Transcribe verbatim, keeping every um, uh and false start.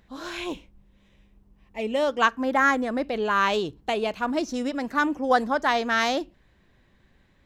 เฮ้ยไอ้เลิกรักไม่ได้เนี่ยไม่เป็นไรแต่อย่าทำให้ชีวิตมันคล่ำครวญเข้าใจไหม